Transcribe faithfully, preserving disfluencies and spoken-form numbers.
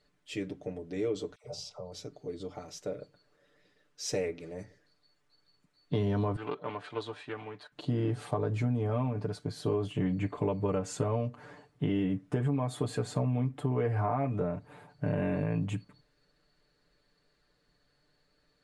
tido como Deus ou criação, essa coisa, o Rasta segue, né? E é uma, vilo- é uma filosofia muito que fala de união entre as pessoas, de, de colaboração, e teve uma associação muito errada, é, de